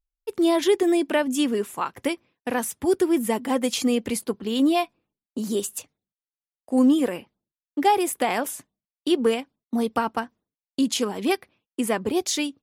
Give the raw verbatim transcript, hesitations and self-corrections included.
неожиданные правдивые факты, распутывать загадочные преступления есть. Кумиры. Гарри Стайлс и Б, мой папа, и человек, изобретший